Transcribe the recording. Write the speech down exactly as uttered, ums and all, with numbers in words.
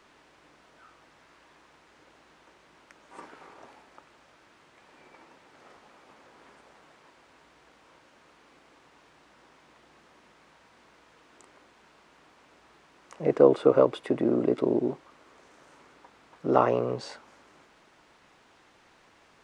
It also helps to do little lines